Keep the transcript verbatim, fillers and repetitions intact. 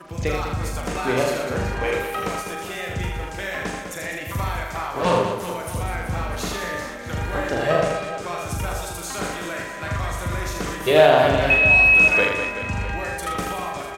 Take, we have Whoa. What the hell? Yeah, I mean,